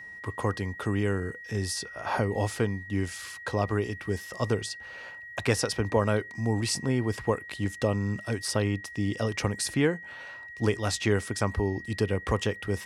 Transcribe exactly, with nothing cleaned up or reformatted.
recording career is how often you've collaborated with others. I guess that's been borne out more recently with work you've done outside the electronic sphere. Late last year, for example, you did a project with